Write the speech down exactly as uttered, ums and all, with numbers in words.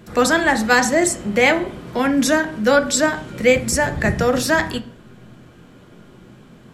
Posen les bases deu, onze, dotze, tretze, catorze i